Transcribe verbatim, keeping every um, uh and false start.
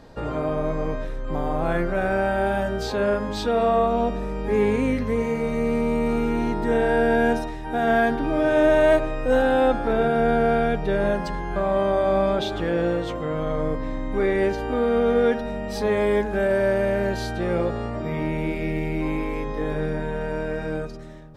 Oh, my ransomed soul, he leadeth, and where the burdened pastures grow, with food celestial